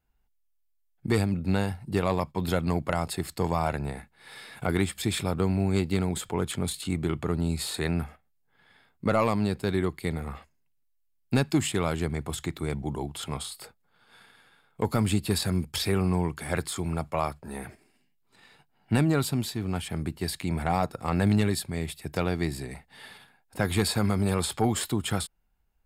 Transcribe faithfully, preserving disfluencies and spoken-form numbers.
Během dne dělala podřadnou práci v továrně a když přišla domů, jedinou společností byl pro ní syn. Brala mě tedy do kina. Netušila, že mi poskytuje budoucnost. Okamžitě jsem přilnul k hercům na plátně. Neměl jsem si v našem bytě s kým hrát a neměli jsme ještě televizi, takže jsem měl spoustu času.